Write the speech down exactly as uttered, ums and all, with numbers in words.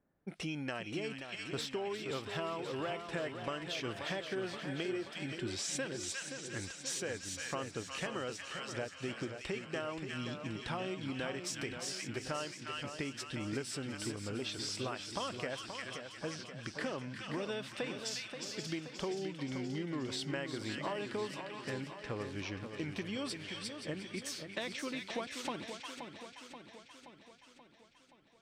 nineteen ninety-eight, the story of how a ragtag bunch of hackers made it into the Senate and said in front of cameras that they could take down the entire United States in the time it takes to listen to a malicious live podcast has become rather famous. It's been told in numerous magazine articles and television interviews, and it's actually quite funny.